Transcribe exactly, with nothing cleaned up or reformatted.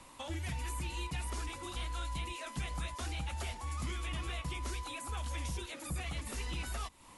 Oh, we rep the city, that's chronicle, and on any event, we're on it again. Moving and making quickly, it's nothing, shooting for certain city, it's not.